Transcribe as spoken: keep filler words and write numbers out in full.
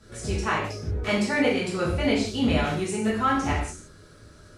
you typed and turn it into a finished email using the context.